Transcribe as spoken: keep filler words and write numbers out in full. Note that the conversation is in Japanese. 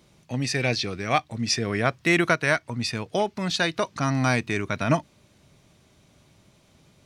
お店ラジオではお店をやっている方やお店をオープンしたいと考えている方の